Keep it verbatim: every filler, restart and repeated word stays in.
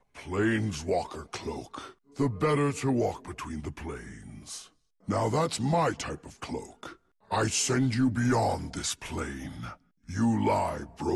Planeswalker cloak. The better to walk between the planes. Now that's my type of cloak. I send you beyond this plane. You lie, bro.